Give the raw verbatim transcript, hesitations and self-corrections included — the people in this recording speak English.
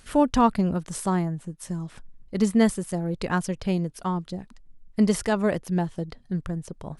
Before talking of the science itself, it is necessary to ascertain its object and discover its method and principle.